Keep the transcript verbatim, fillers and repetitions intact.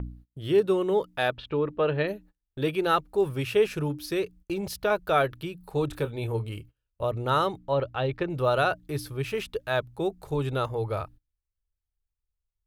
ये दोनों app store पर हैं, लेकिन आपको विशेष रूप से इंस्टाकार्ट की खोज करनी होगी और नाम और आइकन द्वारा इस विशिष्ट ऐप को खोजना होगा।